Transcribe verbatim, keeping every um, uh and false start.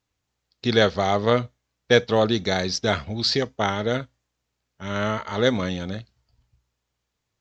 que levava petróleo e gás da Rússia para a Alemanha, né?